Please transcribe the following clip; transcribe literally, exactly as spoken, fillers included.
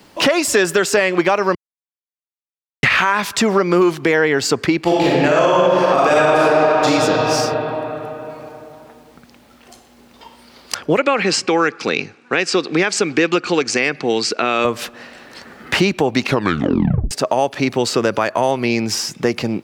cases, they're saying we got to remove, we have to remove barriers so people can know about Jesus. What about historically, right? So we have some biblical examples of people becoming to all people so that by all means they can